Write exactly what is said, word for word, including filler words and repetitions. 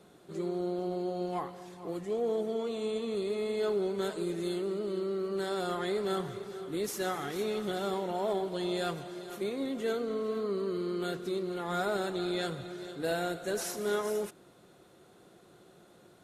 جوع وجوه يومئذ ناعمة لسعيها راضية في جنة عالية لا تسمع